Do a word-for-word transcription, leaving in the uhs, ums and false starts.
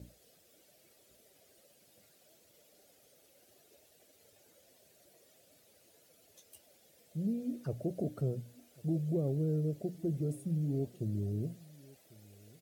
Ní àkókò kan, gbogbo àwọn ẹranko péjọ sí ihò kìnìún.